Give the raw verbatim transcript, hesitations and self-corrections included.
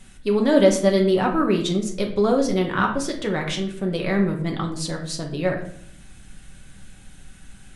You will notice that in the upper regions, it blows in an opposite direction from the air movement on the surface of the Earth.